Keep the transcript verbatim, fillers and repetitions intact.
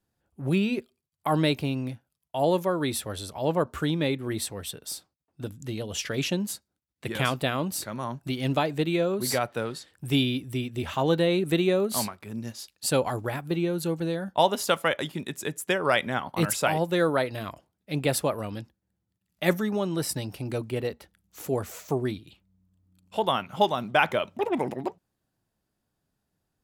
We are making all of our resources, all of our pre-made resources, the the illustrations, the yes. countdowns, come on, the invite videos. We got those. The the the holiday videos. Oh my goodness. So our rap videos over there. All this stuff, right? You can. It's it's there right now on it's our site. It's all there right now. And guess what, Roman? Everyone listening can go get it for free. Hold on, hold on, back up.